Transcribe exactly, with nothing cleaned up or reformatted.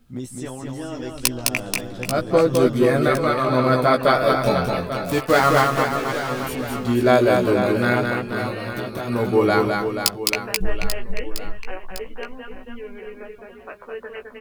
Mais c'est en lien avec la... Attends, je viens, maman, tata, c'est pas ma tu dis là, là, là, là, non, voilà. Alors, évidemment, si les maçons ne sont pas trop adaptés